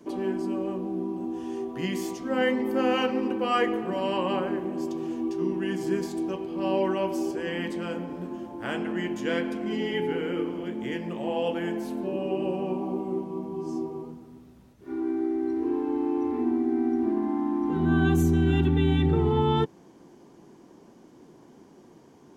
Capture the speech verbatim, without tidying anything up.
Be strengthened by Christ to resist the power of Satan and reject evil in all its forms. Blessed be God.